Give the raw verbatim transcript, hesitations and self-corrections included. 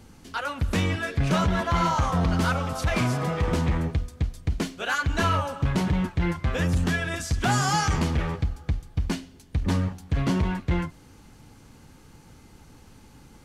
I don't feel it coming on, I don't taste it, but I know it's really strong.